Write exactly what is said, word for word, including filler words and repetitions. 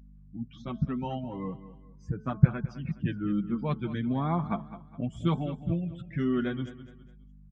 ou tout simplement euh, cet impératif qui est le devoir de mémoire, on se rend compte que la notion